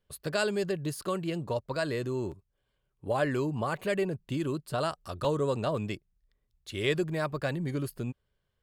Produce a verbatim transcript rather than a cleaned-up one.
పుస్తకాల మీద డిస్కౌంట్ ఏం గొప్పగా లేదు. వాళ్ళు మాట్లాడిన తీరు చాలా అగౌరవంగా ఉంది, చేదు జ్ఞాపకాన్ని మిగులుస్తుంది.